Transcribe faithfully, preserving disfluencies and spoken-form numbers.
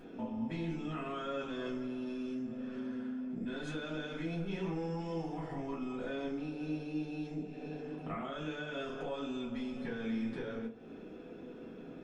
رب العالمين نزل به الروح الأمين على قلبك لتكون